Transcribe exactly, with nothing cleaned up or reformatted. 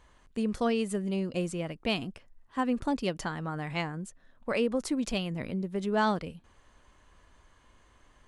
The employees of the new Asiatic Bank, having plenty of time on their hands, were able to retain their individuality.